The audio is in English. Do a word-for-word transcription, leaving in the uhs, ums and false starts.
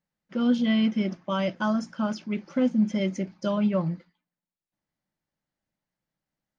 Negotiated by Alaska's Representative Don Young.